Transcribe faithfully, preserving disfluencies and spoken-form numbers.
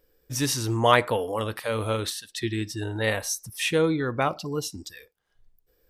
This is Michael, one of the co-hosts of Two Dudes in a Nest, the show you're about to listen to.